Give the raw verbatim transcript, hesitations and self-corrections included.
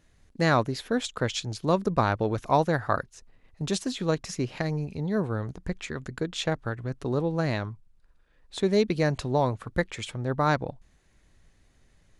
Now, these first Christians loved the Bible with all their hearts, and just as you like to see hanging in your room the picture of the Good Shepherd with the little lamb, so they began to long for pictures from their Bible.